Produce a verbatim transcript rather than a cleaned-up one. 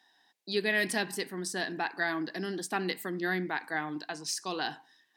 you're going to interpret it from a certain background and understand it from your own background as a scholar.